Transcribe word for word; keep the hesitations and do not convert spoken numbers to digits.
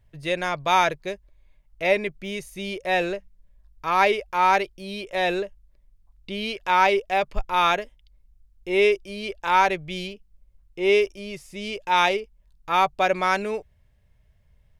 जेना bark, NPCL, IREL, टीआइएफआर, AERB, एईसीआइ आ परमाणु